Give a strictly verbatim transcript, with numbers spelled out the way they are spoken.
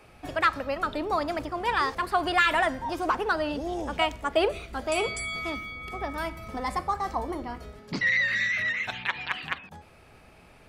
Chị có đọc được miếng màu tím rồi nhưng mà chị không biết là trong show V-Live đó là Jisoo bảo thích màu gì. Ok, màu tím. Màu tím. Ừ, cũng được thôi. Mình là support đối thủ mình rồi.